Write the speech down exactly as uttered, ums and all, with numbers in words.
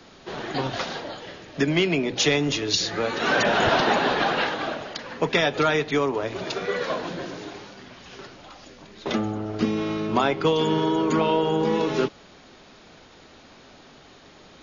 Well, the meaning, it changes, but... Okay, I'll try it your way. Michael rode the